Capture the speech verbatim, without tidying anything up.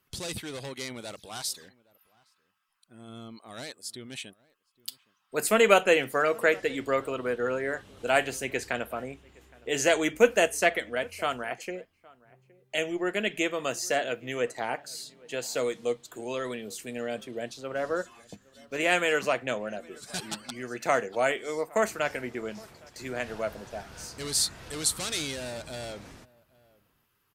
play through the whole game without a blaster. Um, all right, let's do a mission. What's funny about that Inferno crate that you broke a little bit earlier, that I just think is kind of funny, is that we put that second wrench on Ratchet, and we were going to give him a set of new attacks, just so it looked cooler when he was swinging around two wrenches or whatever. But the animator was like, no, we're not doing that. You, you're retarded. Why? Of course we're not going to be doing two-handed weapon attacks. It was, it was funny. Uh, uh,